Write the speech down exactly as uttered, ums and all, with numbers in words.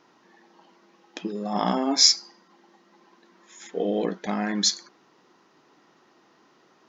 plus four times